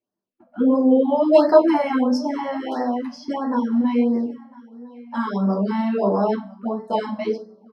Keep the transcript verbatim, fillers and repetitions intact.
อ๋อ มันก็พยายามแช่ แช่น้ำใน อ่างแล้วไง แบบว่าเราจะไป